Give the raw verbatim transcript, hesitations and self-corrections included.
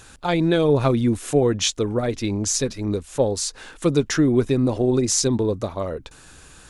I know how you forged the writing, setting the false for the true within the holy symbol of the heart.